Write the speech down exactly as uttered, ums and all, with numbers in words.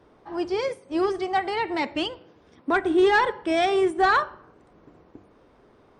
which is used in the direct mapping, but here K is the